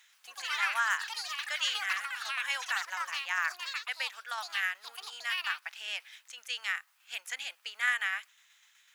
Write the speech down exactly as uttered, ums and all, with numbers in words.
จริงๆแล้วอ่ะก็ดีนะเขาก็ให้โอกาสเราหลายอย่างได้ไปทดลองงานนู่นนี่นั่นต่างประเทศจริงๆอ่ะเห็นฉันเห็นปีหน้านะ